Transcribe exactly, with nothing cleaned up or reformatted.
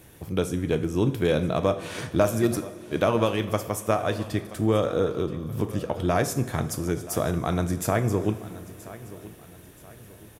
hoffen, dass sie wieder gesund werden. Aber lassen Sie uns darüber reden, was, was da Architektur äh, wirklich auch leisten kann, zusätzlich zu einem anderen. Sie zeigen so rund